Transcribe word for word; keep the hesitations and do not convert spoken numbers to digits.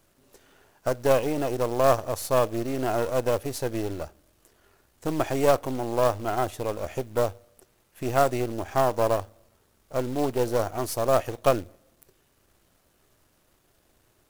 الداعين إلى الله الصابرين على الأذى في سبيل الله. ثم حياكم الله معاشر الأحبة في هذه المحاضرة الموجزة عن صلاح القلب.